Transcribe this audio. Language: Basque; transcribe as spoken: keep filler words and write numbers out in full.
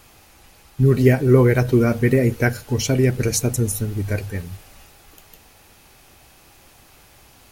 Nuria lo geratu da bere aitak gosaria prestatzen zuen bitartean.